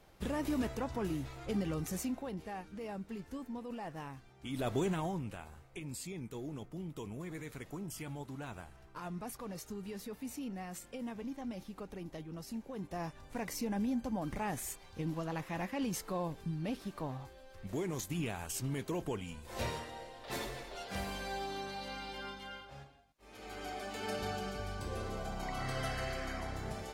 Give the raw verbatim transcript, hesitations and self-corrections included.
Radio Metrópoli, en el once cincuenta de amplitud modulada. Y La Buena Onda, en ciento uno punto nueve de frecuencia modulada. Ambas con estudios y oficinas en Avenida México treinta y uno cincuenta, Fraccionamiento Monraz, en Guadalajara, Jalisco, México. Buenos días, Metrópoli.